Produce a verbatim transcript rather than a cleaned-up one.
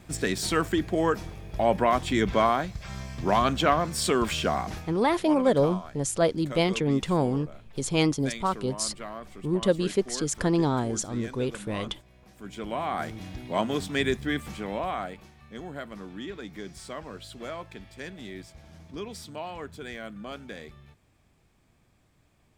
Wednesday Surf Report, all brought to you by Ron John Surf Shop. And laughing a little, in a slightly bantering tone, his hands in his pockets, Rouletabille fixed his cunning eyes on the great Fred. For July, we almost made it through for July, and we're having a really good summer. Swell continues, a little smaller today on Monday.